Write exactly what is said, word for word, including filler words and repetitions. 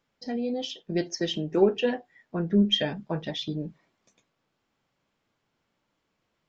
Italienisch wird zwischen Doge und Duce unterschieden.